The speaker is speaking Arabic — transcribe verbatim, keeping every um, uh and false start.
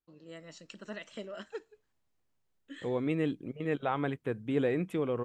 يعني عشان كده طلعت حلوة. هو مين ال... مين اللي عمل التتبيلة، انتي ولا